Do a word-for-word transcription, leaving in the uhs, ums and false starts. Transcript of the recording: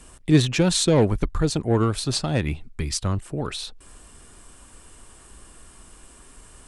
It is just so with the present order of society based on force.